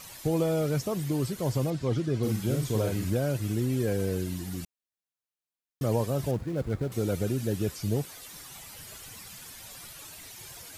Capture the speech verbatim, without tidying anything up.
Pour le restant du dossier concernant le projet d'Evolugen sur la rivière, il est... Euh, il avoir rencontré la préfète de la vallée de la Gatineau.